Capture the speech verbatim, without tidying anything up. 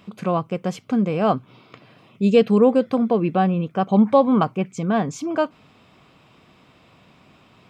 들어왔겠다 싶은데요. 이게 도로교통법 위반이니까 범법은 맞겠지만 심각